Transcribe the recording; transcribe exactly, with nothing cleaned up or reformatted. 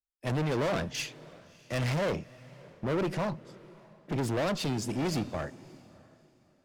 and then you launch, and hey, nobody comes. Because launching is the easy part.